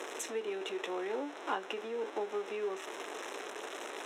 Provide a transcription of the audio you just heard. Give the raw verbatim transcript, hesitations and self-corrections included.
this video tutorial, I'll give you an overview of